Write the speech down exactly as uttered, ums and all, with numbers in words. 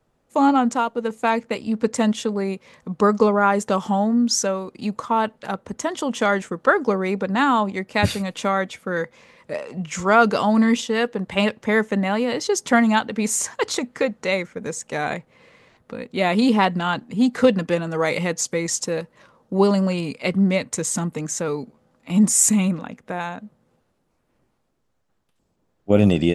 Fun on top of the fact that you potentially burglarized a home. So you caught a potential charge for burglary, but now you're catching a charge for uh, drug ownership and pa paraphernalia. It's just turning out to be such a good day for this guy. But yeah, he had not, he couldn't have been in the right headspace to willingly admit to something so insane like that. What an idiot.